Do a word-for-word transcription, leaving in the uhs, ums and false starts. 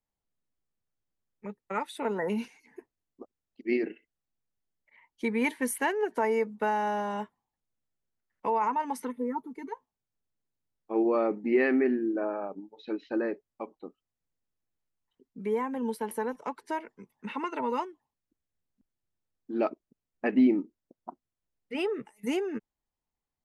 ما تعرفش ولا ايه؟ كبير. كبير في السن؟ طيب آه، هو عمل مسرحيات وكده؟ هو بيعمل آه، مسلسلات اكتر. بيعمل مسلسلات اكتر. محمد رمضان؟ لا، قديم. قديم قديم.